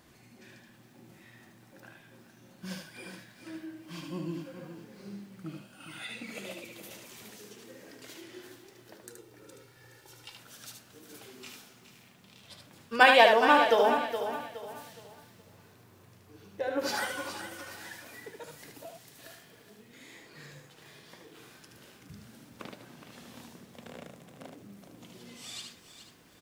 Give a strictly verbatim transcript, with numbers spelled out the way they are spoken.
Ma ya lo mató. Ya lo mató.